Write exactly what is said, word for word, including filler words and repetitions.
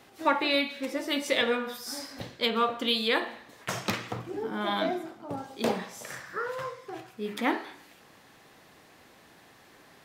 forty-eight pieces. It's above above three year. Um, yes, you can